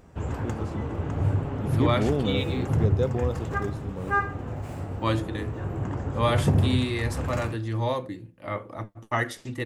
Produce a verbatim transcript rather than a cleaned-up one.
Eu acho bom, que... Né? Fiquei até bom nessas coisas. Mano. Pode crer. Eu acho que essa parada de hobby, a, a parte interessante